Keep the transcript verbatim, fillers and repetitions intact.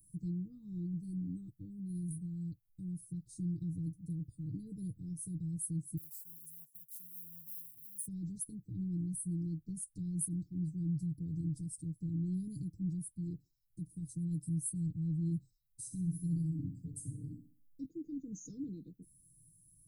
something wrong, then not only is that a reflection of like their partner, but it also by association is a reflection on them. And so I just think for anyone listening, like this does sometimes run deeper than just your family unit. It can just be the pressure, like you said, Ivy, to fit in culturally. It can come from so many different